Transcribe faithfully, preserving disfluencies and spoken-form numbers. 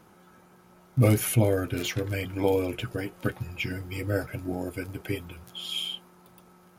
Both Floridas remained loyal to Great Britain during the American War of Independence.